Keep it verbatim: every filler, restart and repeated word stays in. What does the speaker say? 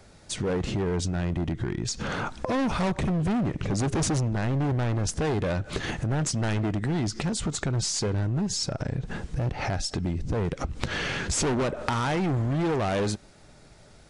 right here is ninety degrees. Oh, how convenient, because if this is ninety minus theta, and that's ninety degrees, guess what's going to sit on this side? That has to be theta. So what I realized